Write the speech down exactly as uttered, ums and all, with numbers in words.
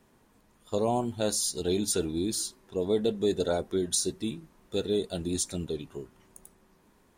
Huron has rail service, provided by the Rapid City, Perry and Eastern Railroad.